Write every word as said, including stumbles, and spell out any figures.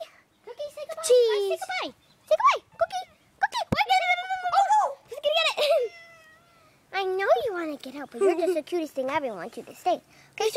Cookie, say goodbye. Cheese. Say goodbye. Say goodbye. Cookie. Cookie. Wait, get it. Oh, no. He's going to get it. I know you want to get out, but you're just the cutest thing ever. I want you to stay. Okay.